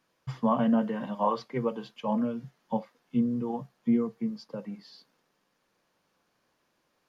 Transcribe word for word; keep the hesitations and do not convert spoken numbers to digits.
Goff war einer der Herausgeber des "Journal of Indo-European Studies".